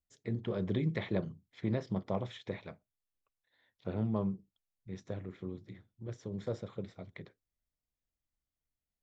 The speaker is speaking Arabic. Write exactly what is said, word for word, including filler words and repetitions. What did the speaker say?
انتوا قادرين تحلموا، في ناس ما بتعرفش تحلم، فهم بيستاهلوا الفلوس دي. بس المسلسل خلص على كده.